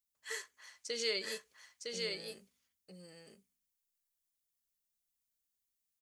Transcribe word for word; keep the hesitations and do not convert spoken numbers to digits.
就是一就是一嗯。